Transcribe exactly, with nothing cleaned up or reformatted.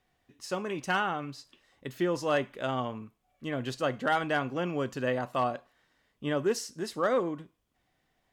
So many times it feels like, um, you know, just like driving down Glenwood today, I thought, you know, this, this road,